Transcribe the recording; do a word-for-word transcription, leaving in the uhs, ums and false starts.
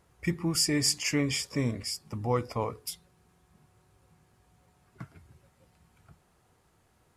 People say strange things, the boy thought.